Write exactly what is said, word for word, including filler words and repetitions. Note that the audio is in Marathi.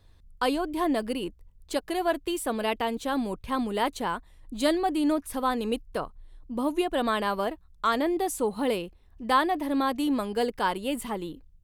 अयोध्यानगरीत चक्रवर्ती सम्राटांच्या मोठ्या मुलाच्या जन्मदिनोत्सवानिमित्त भव्य प्रमाणावर आनंद सोहळे, दानधर्मादी मंगल कार्ये झाली.